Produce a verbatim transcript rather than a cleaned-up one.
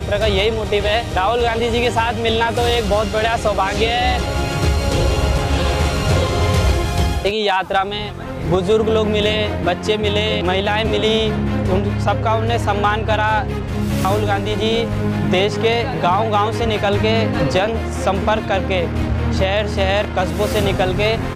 का यही मोटिव है। राहुल गांधी जी के साथ मिलना तो एक बहुत बड़ा सौभाग्य है। देखिए यात्रा में बुजुर्ग लोग मिले, बच्चे मिले, महिलाएं मिली, उन सबका उन्हें सम्मान करा। राहुल गांधी जी देश के गांव-गांव से निकल के जन संपर्क करके, शहर शहर कस्बों से निकल के